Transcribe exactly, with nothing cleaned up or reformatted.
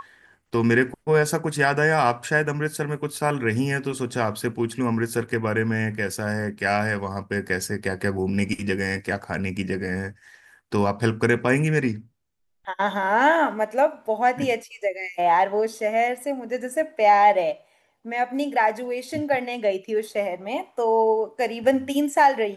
तो मेरे को ऐसा कुछ याद आया, आप शायद अमृतसर में कुछ साल रही हैं, तो सोचा आपसे पूछ लूं अमृतसर के बारे में, कैसा है, क्या है वहाँ पे, कैसे क्या क्या घूमने की जगह है, क्या खाने की जगह है। तो आप हेल्प कर पाएंगी मेरी? हाँ हाँ, मतलब बहुत ही अच्छी जगह है यार, वो शहर से मुझे जैसे प्यार है। मैं अपनी ग्रेजुएशन करने गई थी उस शहर में, तो करीबन तीन साल रही